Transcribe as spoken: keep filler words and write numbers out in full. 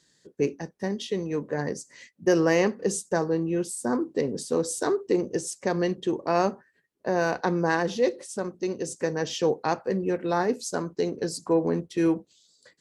Pay attention, you guys. The lamp is telling you something. So something is coming to a, uh, a magic. Something is going to show up in your life. Something is going to